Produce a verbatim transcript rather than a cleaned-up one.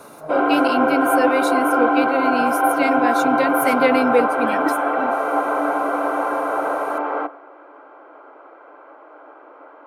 Spokane Indian Reservation is located in eastern Washington, centered in Bell Phoenix.